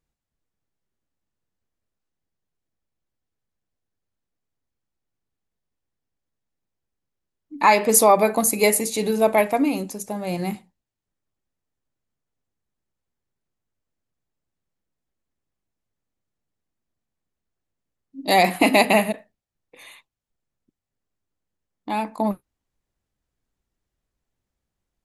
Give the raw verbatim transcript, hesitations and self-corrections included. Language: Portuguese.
Aí o pessoal vai conseguir assistir dos apartamentos também, né? É. Ah, com